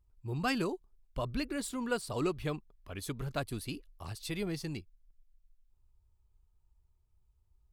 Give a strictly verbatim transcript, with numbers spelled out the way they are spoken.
ముంబైలో పబ్లిక్ రెస్ట్రూమ్ల సౌలభ్యం, పరిశుభ్రత చూసి ఆశ్చర్యమేసింది.